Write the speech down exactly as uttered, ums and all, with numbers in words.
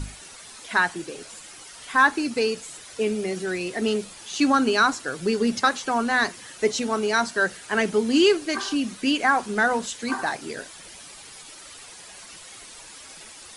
Kathy Bates. Kathy Bates in Misery. I mean, she won the Oscar. We we touched on that, that she won the Oscar. And I believe that she beat out Meryl Streep that year.